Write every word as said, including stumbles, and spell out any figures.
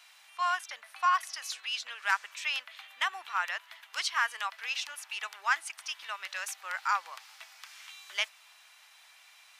first and fastest regional rapid train, Namo Bharat, which has an operational speed of one hundred sixty kilometers per hour. Let